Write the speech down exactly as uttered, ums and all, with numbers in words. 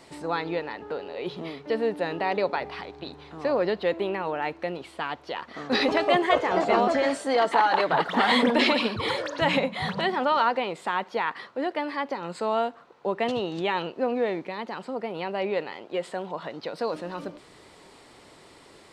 十万越南盾而已，嗯、就是只能大概六百台币，哦、所以我就决定，那我来跟你杀价，嗯、我就跟他讲说，两千四要杀了六百块，对对，我就想说我要跟你杀价，我就跟他讲说，我跟你一样用粤语跟他讲说，我跟你一样在越南也生活很久，所以我身上是。